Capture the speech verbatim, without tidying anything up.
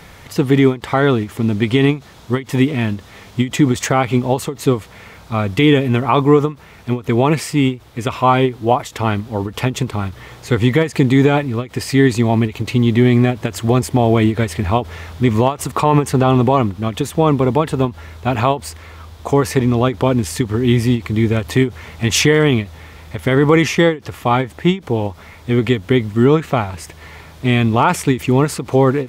It's a video entirely from the beginning right to the end. YouTube is tracking all sorts of uh, data in their algorithm, and what they want to see is a high watch time or retention time. So if you guys can do that and you like the series and you want me to continue doing that, that's one small way you guys can help. Leave lots of comments down on the bottom, not just one but a bunch of them. That helps. Of course, hitting the like button is super easy, you can do that too, and sharing it. If everybody shared it to five people, it would get big really fast. And lastly, if you want to support it